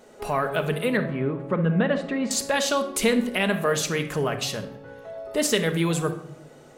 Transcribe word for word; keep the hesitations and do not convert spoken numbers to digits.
part of an interview from the ministry's special tenth anniversary collection. This interview was re-